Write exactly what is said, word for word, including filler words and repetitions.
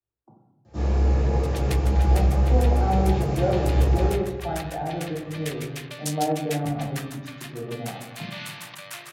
Lie down on the beach to get it out.